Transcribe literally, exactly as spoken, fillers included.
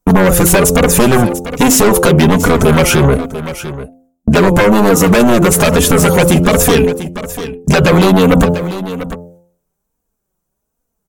Прибыл офицер с портфелем и сел в кабину крытой машины. Для выполнения задания достаточно захватить портфель. Для давления на...